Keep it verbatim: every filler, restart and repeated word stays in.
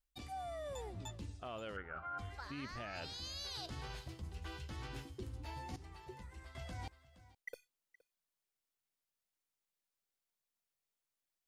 Oh, there we go. D-pad.